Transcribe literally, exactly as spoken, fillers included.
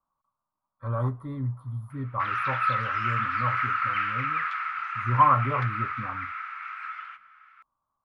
Elle a été utilisée par les forces aériennes nord-vietnamiennes durant la guerre du Viêt Nam.